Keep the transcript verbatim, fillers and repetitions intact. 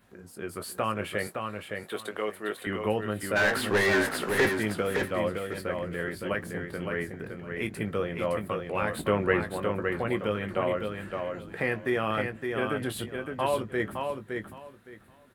is, is astonishing. Astonishing. Just to go through a few, Goldman Sachs raised fifteen billion dollars for secondaries. Lexington raised eighteen billion dollars. Blackstone raised twenty billion dollars. Pantheon. Pantheon. Just all the big, all the big.